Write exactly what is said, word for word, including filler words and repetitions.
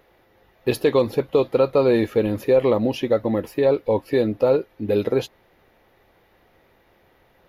Este concepto trata de diferenciar la música comercial occidental del resto de la música.